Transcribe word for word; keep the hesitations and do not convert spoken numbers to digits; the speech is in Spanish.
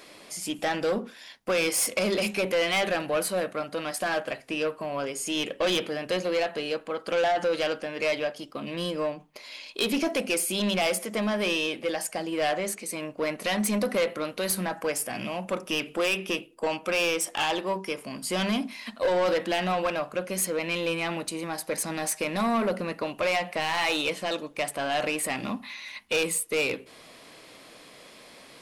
necesitando, pues el que te den el reembolso de pronto no es tan atractivo como decir, oye, pues entonces lo hubiera pedido por otro lado, ya lo tendría yo aquí conmigo. Y fíjate que sí, mira, este tema de, de las calidades que se encuentran, siento que de pronto es una apuesta, ¿no? Porque puede que compres algo que funcione o de plano, bueno, creo que se ven en línea muchísimas personas que no, lo que me compré acá y es algo que hasta da risa, ¿no? Este...